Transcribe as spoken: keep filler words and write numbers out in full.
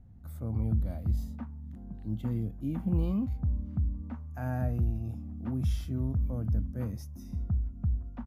from you guys. Enjoy your evening. I wish you all the best.